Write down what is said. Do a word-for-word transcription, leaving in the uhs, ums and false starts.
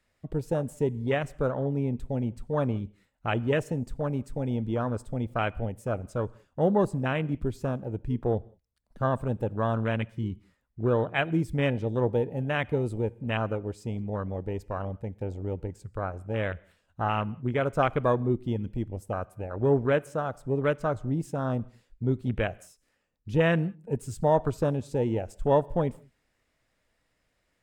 percent said yes, but only in twenty twenty. Uh, yes in twenty twenty and beyond was twenty-five point seven. So almost ninety percent of the people confident that Ron Roenicke will at least manage a little bit. And that goes with now that we're seeing more and more baseball. I don't think there's a real big surprise there. Um, we got to talk about Mookie and the people's thoughts there. Will Red Sox, will the Red Sox re-sign Mookie Betts? Jen, it's a small percentage say yes. twelve point